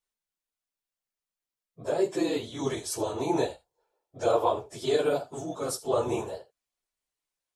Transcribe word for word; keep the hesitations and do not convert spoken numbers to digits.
Дайте Юрі слонине, дав вам Т'єра вука з планини.